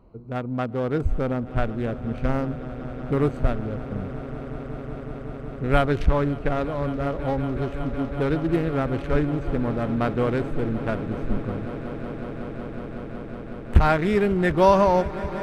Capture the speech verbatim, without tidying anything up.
در مدارس دارن تربیت میشن درست تربیت کنن. روش هایی که الان در آموزش وجود داره دیگه این روش هایی نیست که ما در مدارس داریم تدریس میکنیم. تغییر نگاه